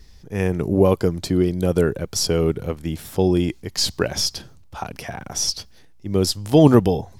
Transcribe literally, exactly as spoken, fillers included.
And welcome to another episode of the Fully Expressed podcast, the most vulnerable